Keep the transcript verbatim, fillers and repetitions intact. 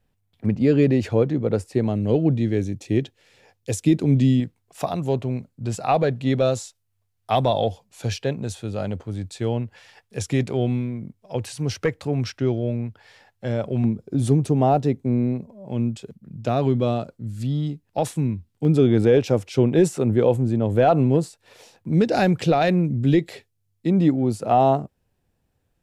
Mit ihr rede ich heute über das Thema Neurodiversität. Es geht um die Verantwortung des Arbeitgebers, aber auch Verständnis für seine Position. Es geht um Autismus-Spektrum-Störungen, äh, um Symptomatiken und darüber, wie offen unsere Gesellschaft schon ist und wie offen sie noch werden muss. Mit einem kleinen Blick in die U S A.